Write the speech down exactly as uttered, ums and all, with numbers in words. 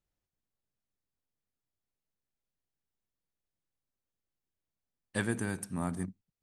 Evet, evet, Mardin.